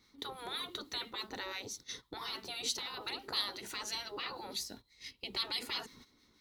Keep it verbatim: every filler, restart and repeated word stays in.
muito, muito tempo atrás, um ratinho estava brincando e fazendo bagunça. E também fazendo